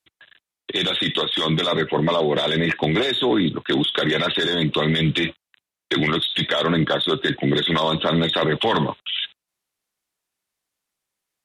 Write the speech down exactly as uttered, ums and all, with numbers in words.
eh, la situación de la reforma laboral en el Congreso y lo que buscarían hacer eventualmente, según lo explicaron, en caso de que el Congreso no avanzara en esa reforma.